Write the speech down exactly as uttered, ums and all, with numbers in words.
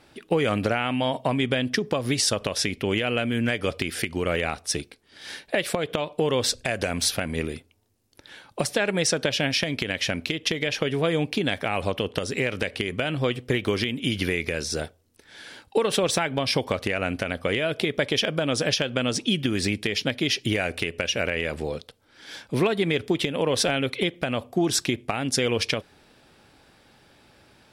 Olyan dráma, amiben csupa visszataszító jellemű negatív figura játszik. Egyfajta orosz Addams Family. Az természetesen senkinek sem kétséges, hogy vajon kinek állhatott az érdekében, hogy Prigozsin így végezze. Oroszországban sokat jelentenek a jelképek, és ebben az esetben az időzítésnek is jelképes ereje volt. Vladimir Putyin orosz elnök éppen a kurszki páncélos csat